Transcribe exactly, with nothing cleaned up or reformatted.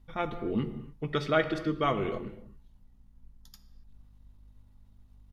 Hadron und das leichteste Baryon.